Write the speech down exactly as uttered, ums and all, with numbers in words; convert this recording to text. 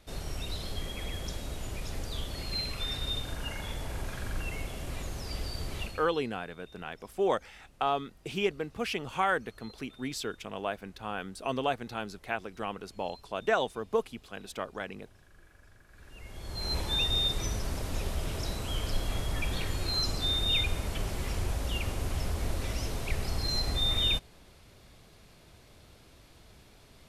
Early night of it, the night before, um, he had been pushing hard to complete research on a life and times on the life and times of Catholic dramatist Ball Claudel for a book he planned to start writing. It.